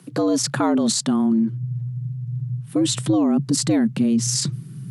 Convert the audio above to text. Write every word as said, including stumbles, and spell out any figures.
Nicholas Cardlestone. First floor up the staircase.